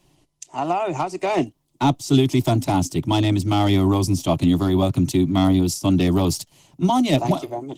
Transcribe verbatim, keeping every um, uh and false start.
Hello, how's it going? Absolutely fantastic. My name is Mario Rosenstock, and you're very welcome to Mario's Sunday Roast. Manya, Thank wh- you very much.